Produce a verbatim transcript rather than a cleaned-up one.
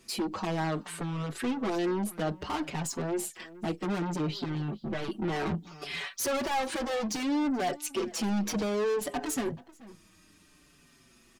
to call out for free ones, the podcast ones, like the ones you're hearing right now. So without further ado, let's get to today's episode.